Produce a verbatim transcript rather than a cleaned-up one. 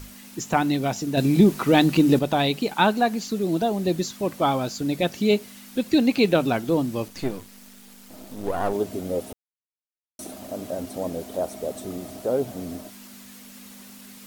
स्थानीय बासिन्दा ल्युक ऱ्यान्किनले बताए कि आगलागी सुरु हुँदा उनले विस्फोटको आवाज सुनेका थिए र त्यो निकै डरलाग्दो अनुभव थियो। I lived in there until my house about two years ago, and